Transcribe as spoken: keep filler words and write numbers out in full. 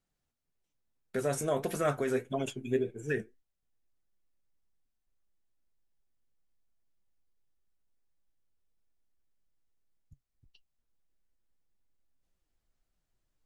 Pensar assim, não, eu tô fazendo a coisa que realmente eu deveria fazer.